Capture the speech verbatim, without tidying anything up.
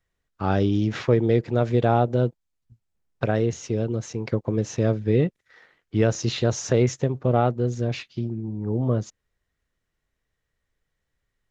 Aí foi meio que na virada para esse ano assim que eu comecei a ver e assisti as seis temporadas, acho que em uma